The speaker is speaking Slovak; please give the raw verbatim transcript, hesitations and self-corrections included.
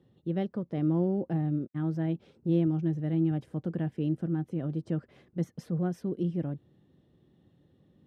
Je veľkou témou, um, naozaj nie je možné zverejňovať fotografie, informácie o deťoch bez súhlasu ich rodičov.